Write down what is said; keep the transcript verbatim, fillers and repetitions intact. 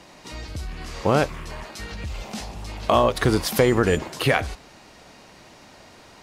What? Oh, it's because it's favorited. God.